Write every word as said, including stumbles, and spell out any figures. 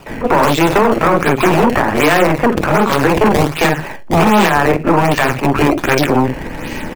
A proposito, proprio qui in Italia è accaduta una cosa che rischia di minare l'umanità fin qui raggiunta.